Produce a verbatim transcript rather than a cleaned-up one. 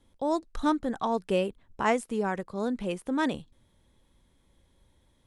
Old Pump in Aldgate buys the article and pays the money.